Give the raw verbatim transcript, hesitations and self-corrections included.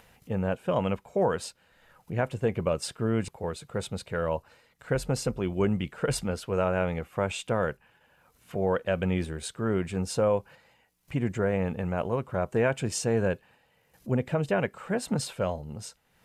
in that film. And of course, we have to think about Scrooge, of course, A Christmas Carol. Christmas simply wouldn't be Christmas without having a fresh start for Ebenezer Scrooge. And so Peter Dre and, and Matt Lillicrap, they actually say that when it comes down to Christmas films,